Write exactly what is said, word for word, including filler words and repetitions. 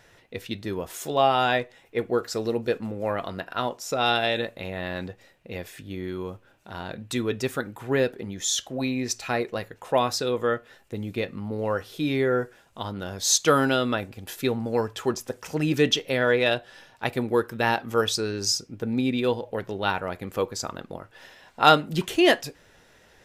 If you do a fly, it works a little bit more on the outside, and if you uh, do a different grip and you squeeze tight like a crossover, then you get more here on the sternum. I can feel more towards the cleavage area. I can work that versus the medial or the lateral. I can focus on it more. Um, you can't